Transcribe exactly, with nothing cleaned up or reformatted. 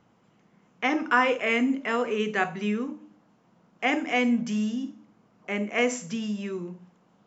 M I N L A W, M N D and S D U